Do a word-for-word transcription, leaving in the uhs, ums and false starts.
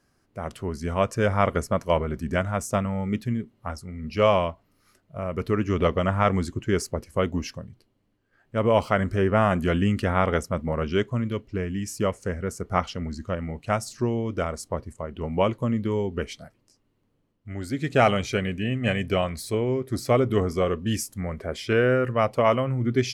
در توضیحات هر قسمت قابل دیدن هستن و میتونید از اونجا به طور جداگانه هر موزیک رو توی اسپاتیفای گوش کنید. یا به آخرین پیوند یا لینک هر قسمت مراجعه کنید و پلیلیست یا فهرست پخش موزیکای موکست رو در اسپاتیفای دنبال کنید و بشنوید. موزیکی که الان شنیدیم یعنی دانسو تو سال دو هزار و بیست منتشر و تا الان حدود